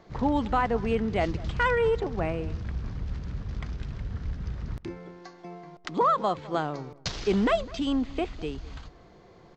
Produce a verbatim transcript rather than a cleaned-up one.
pulled by the wind and carried away. Lava flow in nineteen fifty.